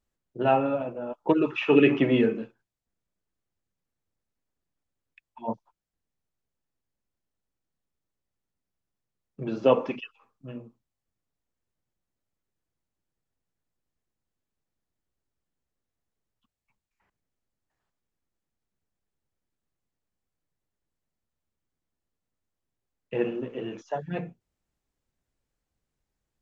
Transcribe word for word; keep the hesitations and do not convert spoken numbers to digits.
لا لا لا، ده كله في الشغل الكبير ده. اه، بالظبط كده. مم. ال- السمك.